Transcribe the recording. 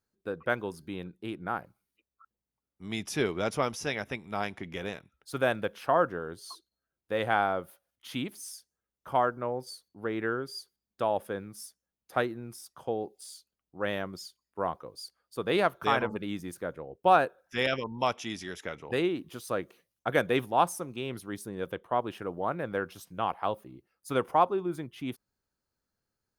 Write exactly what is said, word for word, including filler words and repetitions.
the Bengals being eight and nine. Me too. That's why I'm saying I think nine could get in. So then the Chargers, they have Chiefs, Cardinals, Raiders, Dolphins, Titans, Colts, Rams, Broncos. So they have kind they have of a, an easy schedule, but they have a much easier schedule. They just like, again, they've lost some games recently that they probably should have won, and they're just not healthy. So they're probably losing Chiefs.